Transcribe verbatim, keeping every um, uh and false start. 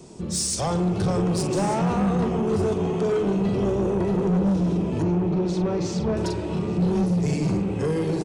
Sun comes down with a burning glow, mingles my sweat with the earth.